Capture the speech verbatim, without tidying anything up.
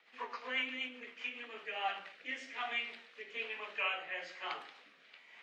proclaiming the kingdom of God is coming, the kingdom of God has come.